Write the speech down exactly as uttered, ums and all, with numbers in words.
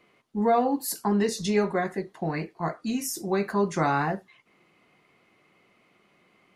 Roads on this geographic point are East Waco Drive